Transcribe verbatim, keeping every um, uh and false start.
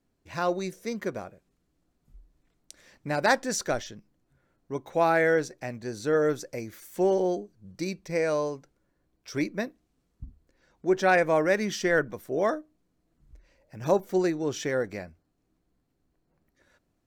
how we think about it. Now, that discussion requires and deserves a full, detailed treatment, which I have already shared before and hopefully will share again.